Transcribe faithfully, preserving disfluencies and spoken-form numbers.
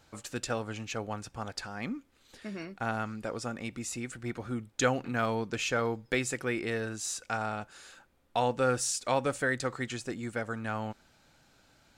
the television show Once Upon a Time. Mm-hmm. Um, that was on A B C. For people who don't know, the show basically is uh, all the all the fairy tale creatures that you've ever known